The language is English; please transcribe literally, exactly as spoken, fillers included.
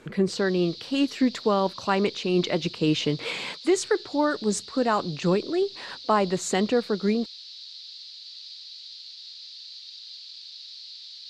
concerning K through twelve climate change education. This report was put out jointly by the Center for Green